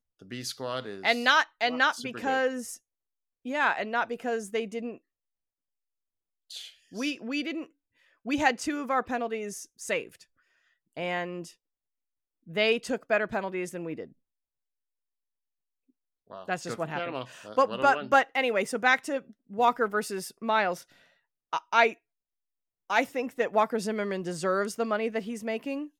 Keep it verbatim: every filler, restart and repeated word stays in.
The B Squad is and not and not because good. yeah, and not because they didn't. Jeez. We we didn't. We had two of our penalties saved, and they took better penalties than we did. Wow, that's just what happened. Uh, but what but but anyway, so back to Walker versus Miles. I I think that Walker Zimmerman deserves the money that he's making.